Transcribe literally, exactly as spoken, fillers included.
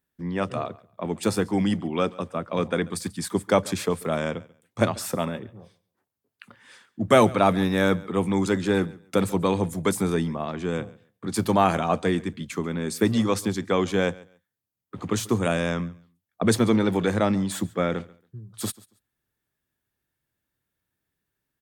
a tak. A občas jako umí bullet a tak, ale tady prostě tiskovka, přišel frajer, úplně nasranej. Úplně oprávněně rovnou řekl, že ten fotbal ho vůbec nezajímá, že proč se to má hrát, tady ty píčoviny. Svědík vlastně říkal, že jako proč to hrajem, aby jsme to měli odehraný, super. Co